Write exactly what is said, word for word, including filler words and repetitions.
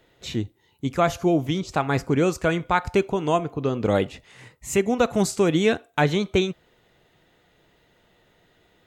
e que eu acho que o ouvinte está mais curioso, que é o impacto econômico do Android. Segundo a consultoria, a gente tem